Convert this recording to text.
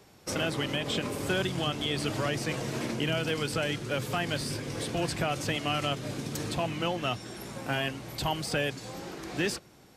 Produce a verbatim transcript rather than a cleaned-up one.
And as we mentioned, thirty-one years of racing. You know, there was a, a famous sports car team owner, Tom Milner, and Tom said, this